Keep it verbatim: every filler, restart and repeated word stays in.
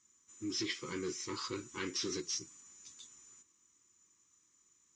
um sich für eine Sache einzusetzen.